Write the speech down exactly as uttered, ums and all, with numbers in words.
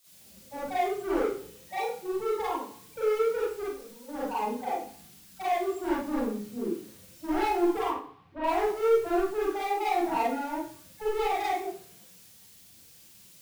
我这是跟实际上第一次试读的版本，再一次注意是，请问一下，逻辑不是公共财呢？是为了